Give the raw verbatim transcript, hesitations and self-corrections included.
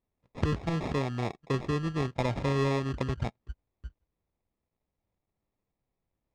新法省もごじゅうにねんから併用を認めた。